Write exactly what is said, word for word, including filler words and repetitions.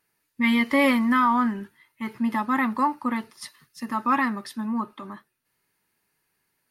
Meie D N A on, et mida parem konkurents, seda paremaks me muutume.